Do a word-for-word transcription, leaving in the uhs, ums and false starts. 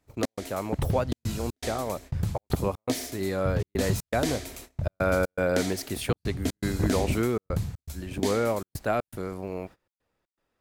non, carrément trois divisions d'écart entre Reims et, euh, et la S Cannes. Euh, mais ce qui est sûr, c'est que vu, vu l'enjeu, les joueurs, le staff vont